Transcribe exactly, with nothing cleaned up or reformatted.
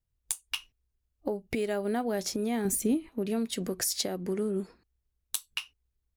Obupiira buna bwa kinyaatsi buri omu kibokisi kya bururu.